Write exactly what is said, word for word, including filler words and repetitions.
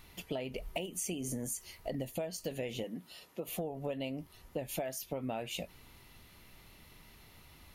He played eight seasons in the First Division before winning their first promotion.